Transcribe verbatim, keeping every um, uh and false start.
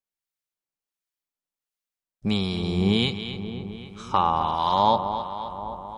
你好。